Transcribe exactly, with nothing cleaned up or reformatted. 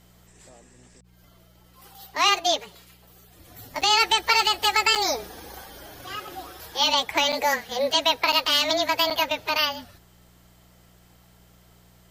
हरदीप, तेरा पेपर देखते पता नहीं? ये देखो इनको, इनके पेपर का टाइम ही नहीं पता, इनका पेपर आज।